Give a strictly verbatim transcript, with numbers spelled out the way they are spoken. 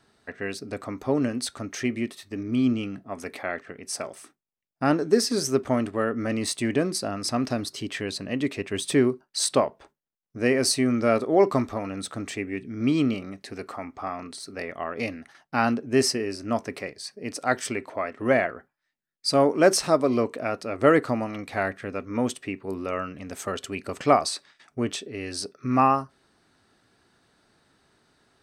characters, the components contribute to the meaning of the character itself. And this is the point where many students, and sometimes teachers and educators too, stop. They assume that all components contribute meaning to the compounds they are in, and this is not the case. It's actually quite rare. So let's have a look at a very common character that most people learn in the first week of class, which is ma.